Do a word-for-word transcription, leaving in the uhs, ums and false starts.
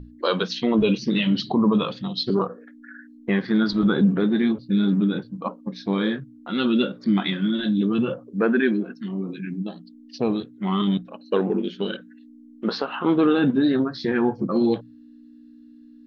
بس في مدرسين يعني مش كله بدأ في نفس الوقت. يعني في ناس بدأت بدري وفي ناس بدأت متأخر شوية. أنا بدأت مع يعني أنا اللي بدأ بدري بدأت مع بدري، اللي بدأت متأخر بدأت معاه متأخر برضه شوية. بس الحمد لله الدنيا ماشية. هو في الأول